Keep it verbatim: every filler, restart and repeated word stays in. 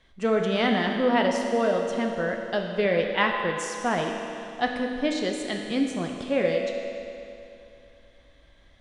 Georgiana, who had a spoiled temper, a very acrid spite, a capricious and insolent carriage,